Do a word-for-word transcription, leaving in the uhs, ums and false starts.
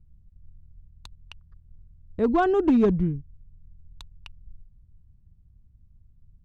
Egua no do yedur.